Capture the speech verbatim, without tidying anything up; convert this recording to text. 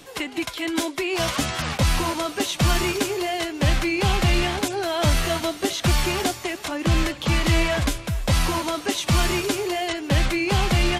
Te diken mo bia Kova besh parile me bia veja Kava besh kukera te pajron me kjereja Kova besh parile me bia veja